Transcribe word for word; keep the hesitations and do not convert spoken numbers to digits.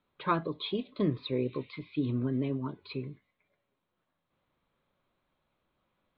tribal chieftains are able to see him when they want to.